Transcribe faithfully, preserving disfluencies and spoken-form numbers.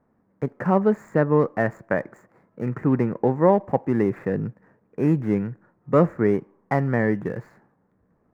It covers several aspects, including overall population, ageing, birth rate and marriages.